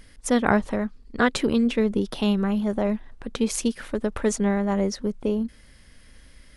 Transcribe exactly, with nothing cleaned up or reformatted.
Said Arthur, Not to injure thee came I hither, but to seek for the prisoner that is with thee.